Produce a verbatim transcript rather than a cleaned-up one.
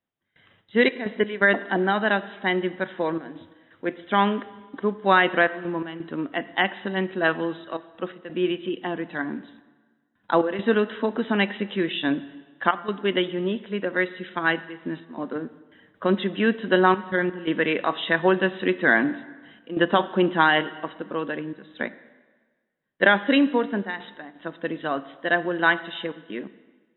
Zurich has delivered another outstanding performance with strong group-wide revenue momentum at excellent levels of profitability and returns. Our resolute focus on execution, coupled with a uniquely diversified business model, contribute to the long-term delivery of shareholders' returns in the top quintile of the broader industry. There are three important aspects of the results that I would like to share with you.